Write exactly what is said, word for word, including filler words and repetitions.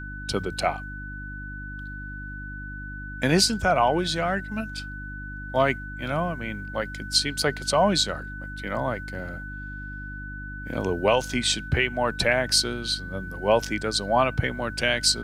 to the top. And isn't that always the argument? Like, you know, I mean, like, it seems like it's always the argument, you know, like, uh, you know, the wealthy should pay more taxes, and then the wealthy doesn't want to pay more taxes.